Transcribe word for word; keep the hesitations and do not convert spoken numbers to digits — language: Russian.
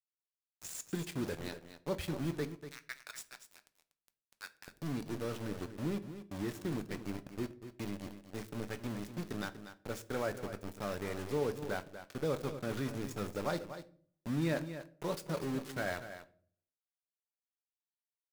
с причудами. В общем, не такие, какими и должны быть мы, если мы хотим быть впереди. Если мы хотим действительно раскрывать свой потенциал, реализовывать себя, когда его собственной жизни создавать, не просто улучшая